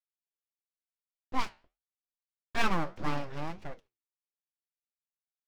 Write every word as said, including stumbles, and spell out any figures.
I won't blame him for